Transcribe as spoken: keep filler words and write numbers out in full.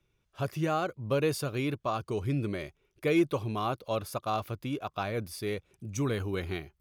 ہتھیار برصغیر پاک و ہند میں کئی توہمات اور ثقافتی عقائد سے جڑے ہوئے ہیں۔